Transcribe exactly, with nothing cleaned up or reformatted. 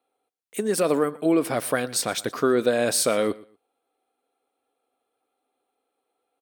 In this other room, all of her friends slash the crew are there, so